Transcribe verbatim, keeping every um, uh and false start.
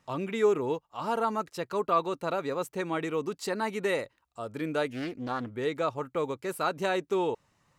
ಅಂಗ್ಡಿಯೋರು ಆರಾಮಾಗ್ ಚೆಕ್ಔಟ್ ಆಗೋ ಥರ ವ್ಯವಸ್ಥೆ ಮಾಡಿರೋದು ಚೆನಾಗಿದೆ, ಅದ್ರಿಂದಾಗಿ ನಾನ್ ಬೇಗ ಹೊರ್ಟೋಗಕ್ಕೆ ಸಾಧ್ಯ ಆಯ್ತು.